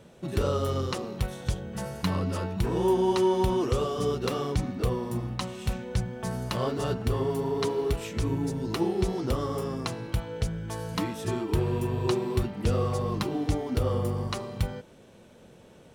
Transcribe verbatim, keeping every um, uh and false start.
А над городом ночь, а над ночью луна, и сегодня